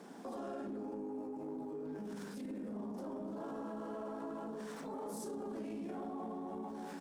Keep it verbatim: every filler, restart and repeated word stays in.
Tu entendras en souriant